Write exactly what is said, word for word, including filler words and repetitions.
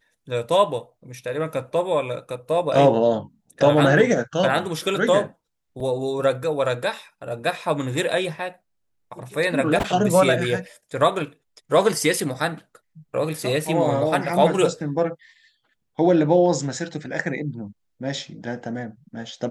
ده طابة مش تقريبا كانت طابة ولا كانت طابة طابة، ايوه. اه كان طابة، ما هي عنده رجعت كان طابة. عنده مشكلة رجعت. طابة. و- و- ورجع ورجعها رجعها من غير اي حاجة. حرفيا لا رجعها حرب ولا اي بسيابية. حاجة. الراجل راجل سياسي محنك. راجل صح، سياسي هو م- هو محنك محمد عمره. حسني مبارك هو اللي بوظ مسيرته في الاخر ابنه. ماشي، ده تمام، ماشي.